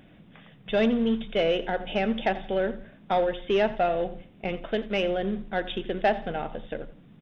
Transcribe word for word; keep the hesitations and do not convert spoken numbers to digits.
Joining me today are Pam Kessler, our C F O, and Clint Malin, our Chief Investment Officer.